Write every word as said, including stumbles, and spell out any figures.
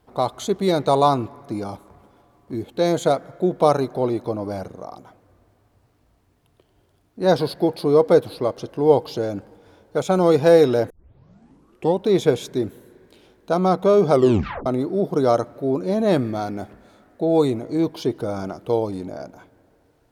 kaksi pientä lanttia, yhteensä kuparikolikon verran. Jeesus kutsui opetuslapset luokseen ja sanoi heille, totisesti tämä köyhä pani uhriarkkuun enemmän kuin yksikään toinen.